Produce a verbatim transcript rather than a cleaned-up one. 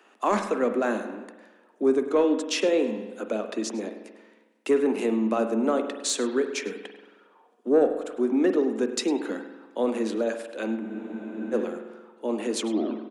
Arthur à Bland, with a gold chain about his neck, given him by the knight Sir Richard, walked with Middle the tinker on his left and Miller on his right.